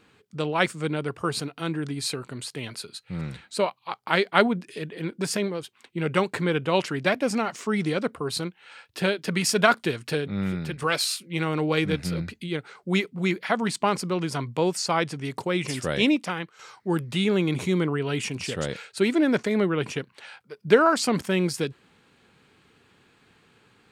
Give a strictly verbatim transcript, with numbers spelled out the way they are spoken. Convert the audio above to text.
the life of another person under these circumstances. Hmm. So I, I would, and the same was, you know, don't commit adultery. That does not free the other person to to be seductive, to mm. to dress, you know, in a way that's, mm-hmm. you know, we, we have responsibilities on both sides of the equation. Right. Anytime we're dealing in human relationships. Right. So even in the family relationship, there are some things that